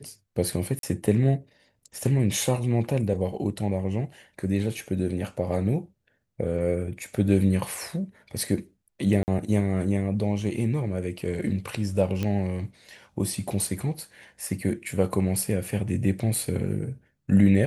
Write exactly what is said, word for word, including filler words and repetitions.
Parce qu'en fait, c'est tellement, c'est tellement une charge mentale d'avoir autant d'argent que déjà tu peux devenir parano, euh, tu peux devenir fou, parce que il y a un, il y a un, il y a un danger énorme avec euh, une prise d'argent euh, aussi conséquente, c'est que tu vas commencer à faire des dépenses euh, lunaires.